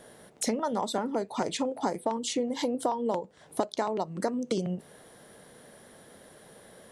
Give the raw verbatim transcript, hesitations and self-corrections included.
請問我想去葵涌葵芳邨興芳路佛教林金殿